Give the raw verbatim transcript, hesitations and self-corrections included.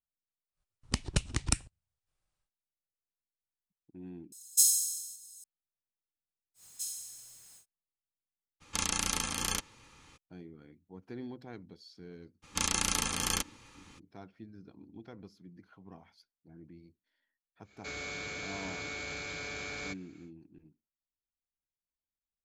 إمم. أيوه، أيوه. هو التاني مُتعب بس بتاع الfield ده مُتعب بس بيدّيك خبرة أحسن، يعني بي حتى آه. إمم، إمم، إمم.